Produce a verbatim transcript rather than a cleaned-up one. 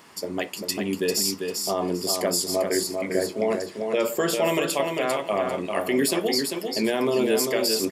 I might continue this, this um, and discuss um, some others if you guys want. The first the one I'm going to talk about um, are finger symbols, finger symbols, and then I'm going to discuss some